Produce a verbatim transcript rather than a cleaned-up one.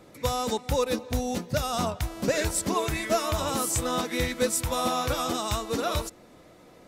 Plavo pored puta, bez goriva, snage i bez para.